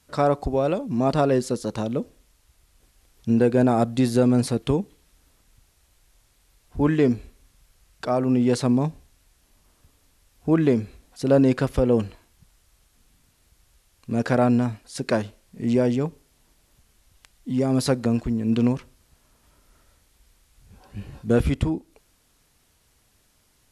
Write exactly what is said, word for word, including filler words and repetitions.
ካረኩ በኋላ ማታ ላይ ጸጸታለሁ እንደገና አዲስ ዘመን ሰጥቶ ሁሌም ቃሉን እየሰማው ሁሌም ስለኔ የከፈለውን መከራና ስቃይ እያየው ያመሰገንኩኝ እንድኖር በፊቱ